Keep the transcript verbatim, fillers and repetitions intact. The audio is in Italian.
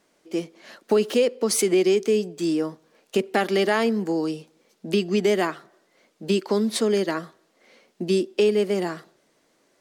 poiché possederete il Dio, che parlerà in voi, vi guiderà, vi consolerà, vi eleverà.